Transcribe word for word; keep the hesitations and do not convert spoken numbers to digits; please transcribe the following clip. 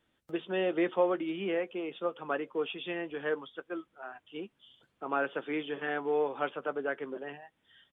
अब इसमें way forward यही है कि इस वक्त हमारी कोशिशें जो है मुस्तकिल थी। हमारे सफ़ीर जो हैं वो हर सतह पे जाके मिले हैं,